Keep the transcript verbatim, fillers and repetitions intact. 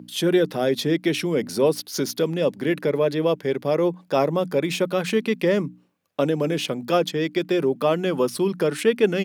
આશ્ચર્ય થાય છે કે શું એક્ઝોસ્ટ સિસ્ટમને અપગ્રેડ કરવા જેવા ફેરફારો કારમાં કરી શકાશે કે કેમ અને મને શંકા છે કે તે રોકાણને વસૂલ કરશે કે નહીં.